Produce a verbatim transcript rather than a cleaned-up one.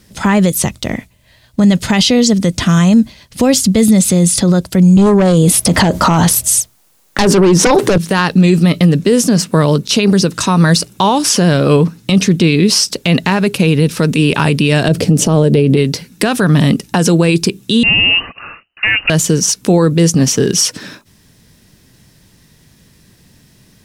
private sector, when the pressures of the time forced businesses to look for new ways to cut costs. As a result of that movement in the business world, chambers of commerce also introduced and advocated for the idea of consolidated government as a way to ease processes for businesses.